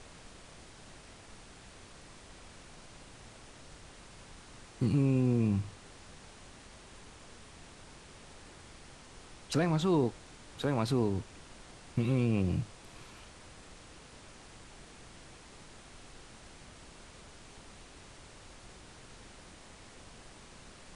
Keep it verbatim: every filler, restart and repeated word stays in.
Mm-mm. Sering masuk, sering masuk. Mm-mm.